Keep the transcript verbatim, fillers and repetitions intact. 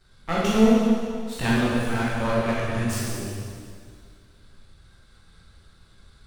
Arthur, stammered the fat boy apprehensively.